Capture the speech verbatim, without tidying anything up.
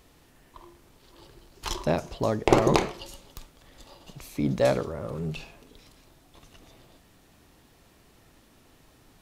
that plug out and feed that around.